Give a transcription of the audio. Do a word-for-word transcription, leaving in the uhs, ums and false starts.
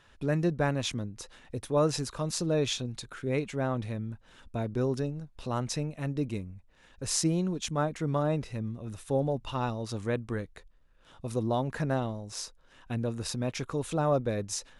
Blended banishment, it was his consolation to create round him, by building, planting, and digging, a scene which might remind him of the formal piles of red brick, of the long canals, and of the symmetrical flower beds